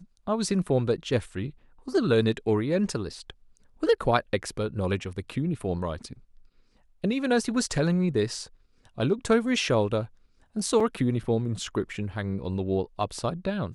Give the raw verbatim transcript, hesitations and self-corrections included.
I was informed that Geoffrey was a learned Orientalist, with a quite expert knowledge of the cuneiform writing. And even as he was telling me this, I looked over his shoulder and saw a cuneiform inscription hanging on the wall upside down.